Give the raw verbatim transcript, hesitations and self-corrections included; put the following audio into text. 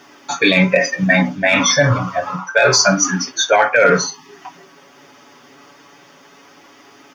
Spelling Testament mentioned him having twelve sons and six daughters.